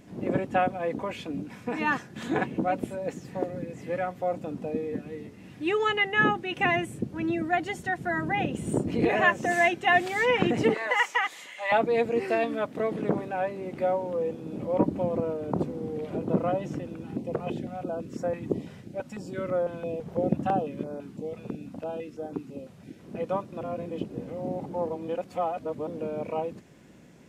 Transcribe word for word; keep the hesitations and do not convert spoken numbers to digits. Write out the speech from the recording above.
every time I question. Yeah. But uh, it's, for, it's very important. I, I You want to know because when you register for a race, yes. you have to write down your age. Yes. I have every time a problem when I go in Europe or uh, to uh, the race in international and say, what is your uh, born time, uh, born days, and uh, I don't know English or right.